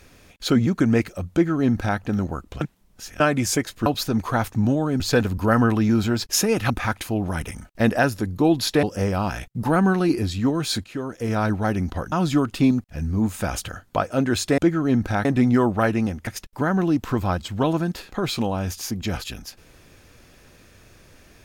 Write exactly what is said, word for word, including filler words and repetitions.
so you can make a bigger impact in the workplace. ninety-six helps them craft more incentive. Grammarly users say it impactful writing. And as the gold standard A I, Grammarly is your secure A I writing partner. Allows your team and move faster. By understanding bigger impact in your writing and text, Grammarly provides relevant, personalized suggestions.